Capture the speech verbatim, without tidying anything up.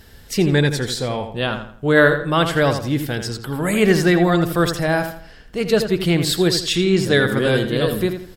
fifteen minutes or so, yeah, where Montreal's defense, as great as they were in the first half, they just became Swiss cheese there for the, you know,